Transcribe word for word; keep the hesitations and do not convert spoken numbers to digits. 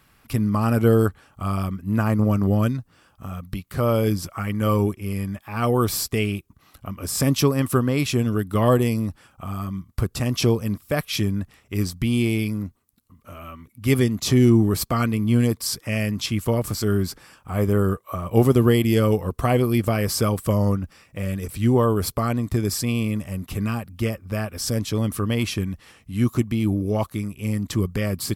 can monitor um, nine one one uh, because I know in our state, um, essential information regarding um, potential infection is being um, given to responding units and chief officers either uh, over the radio or privately via cell phone. And if you are responding to the scene and cannot get that essential information, you could be walking into a bad situation.